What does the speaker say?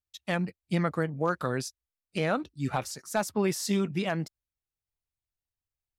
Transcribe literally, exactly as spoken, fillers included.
and immigrant workers, and you have successfully sued the M T